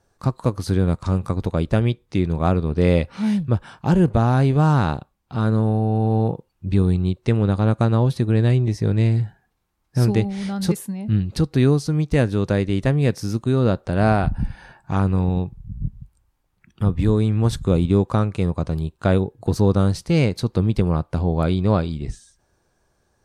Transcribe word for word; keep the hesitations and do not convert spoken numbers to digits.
カクカクするような感覚とか痛みっていうのがあるので、はい、まあ、ある場合は、あのー、病院に行ってもなかなか治してくれないんですよね。なので、そうなんですね。ちょ、うん、ちょっと様子見た状態で痛みが続くようだったら、あのー、まあ、病院もしくは医療関係の方に一回ご相談して、ちょっと見てもらった方がいいのはいいです。